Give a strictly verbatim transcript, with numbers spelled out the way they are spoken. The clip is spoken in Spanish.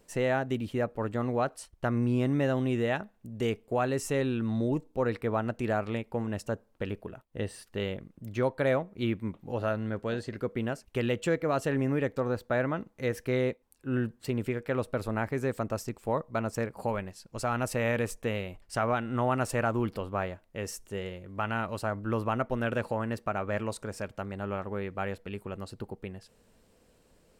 sea dirigida por Jon Watts, también me da una idea de cuál es el mood por el que van a tirarle con esta película. Este, yo creo, y o sea, me puedes decir qué opinas, que el hecho de que va a ser el mismo director de Spider-Man es que significa que los personajes de Fantastic Four van a ser jóvenes, o sea, van a ser, este, o sea, van, no van a ser adultos, vaya, este, van a, o sea, los van a poner de jóvenes para verlos crecer también a lo largo de varias películas, no sé tú qué opines.